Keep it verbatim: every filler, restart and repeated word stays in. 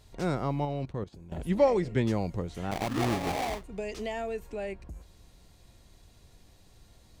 Uh, I'm my own person now. You've always been your own person. I, I believe that. But now it's like